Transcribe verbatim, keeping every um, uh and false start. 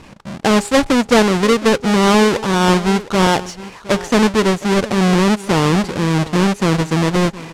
Uh, slow things down a little bit now. Uh, we've got Oksana Birazir and Man Sound, and Man Sound is another